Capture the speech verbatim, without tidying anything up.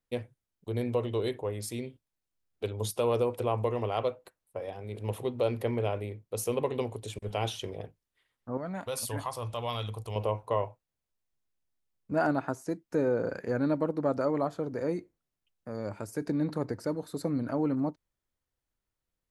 يا جونين برضو ايه كويسين بالمستوى ده، وبتلعب بره ملعبك، فيعني المفروض بقى نكمل عليه، بس انا برضو ما كنتش متعشم يعني. هو انا بس وحصل طبعا اللي كنت متوقعه. لا انا حسيت آه، يعني انا برضو بعد اول عشر دقايق آه، حسيت ان انتوا هتكسبوا، خصوصا من اول الماتش.